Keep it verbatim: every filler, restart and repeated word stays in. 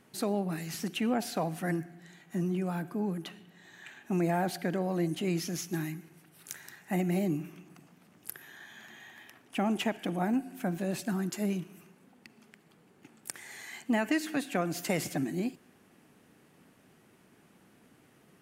As always, that you are sovereign and you are good. And we ask it all in Jesus' name. Amen. John chapter one from verse nineteen. Now this was John's testimony.